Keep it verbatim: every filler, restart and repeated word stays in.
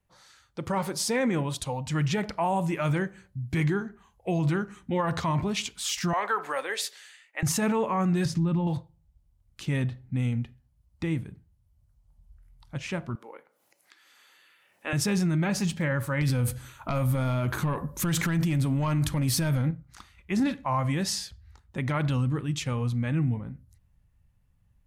The prophet Samuel was told to reject all of the other, bigger, older, more accomplished, stronger brothers and settle on this little kid named David, a shepherd boy. And it says in the Message paraphrase of, of uh, First Corinthians one twenty-seven, isn't it obvious that God deliberately chose men and women